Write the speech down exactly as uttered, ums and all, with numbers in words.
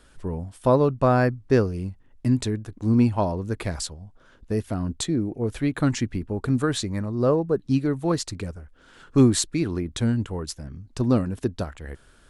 April, followed by Billy, entered the gloomy hall of the castle. They found two or three country people conversing in a low but eager voice together, who speedily turned towards them to learn if the doctor had